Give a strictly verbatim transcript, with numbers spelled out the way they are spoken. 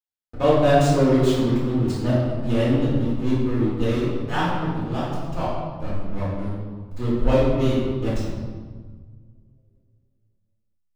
About that story, Shirley was met again in the very day after the last talk, Doctor Walker, to a quite big getting.